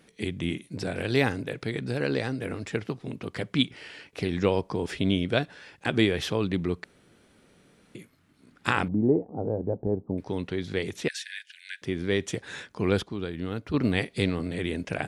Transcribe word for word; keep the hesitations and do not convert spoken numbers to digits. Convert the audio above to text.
e di Zarah Leander, perché Zarah Leander a un certo punto capì che il gioco finiva, aveva i soldi bloccati. Abile, aveva già aperto un conto in Svezia, se ne è tornato in Svezia con la scusa di una tournée e non è rientrato.